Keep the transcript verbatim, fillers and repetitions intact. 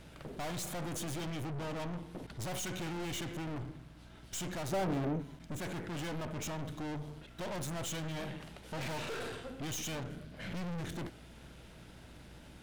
Państwa decyzjami, wyborom. Zawsze kieruję się tym przykazaniem i tak jak powiedziałem na początku, to odznaczenie obok jeszcze innych typów